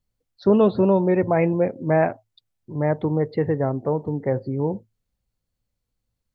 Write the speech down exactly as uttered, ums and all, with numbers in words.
सुनो सुनो, मेरे माइंड में मैं मैं तुम्हें अच्छे से जानता हूँ, तुम कैसी हो।